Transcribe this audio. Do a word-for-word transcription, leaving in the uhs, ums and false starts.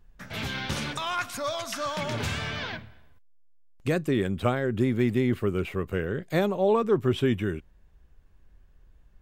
AutoZone. Get the entire D V D for this repair and all other procedures.